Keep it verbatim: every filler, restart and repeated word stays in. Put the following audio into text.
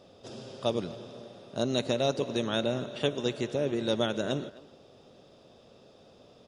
قبل أنك لا تقدم على حفظ كتاب إلا بعد أن